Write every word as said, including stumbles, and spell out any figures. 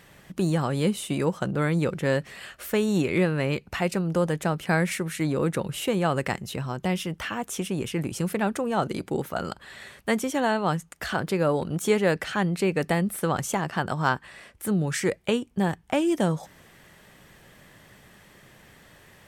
必要，也许有很多人有着非议，认为拍这么多的照片是不是有一种炫耀的感觉哈？但是它其实也是旅行非常重要的一部分了。那接下来往看这个，我们接着看这个单词往下看的话，字母是 A， 那 A 的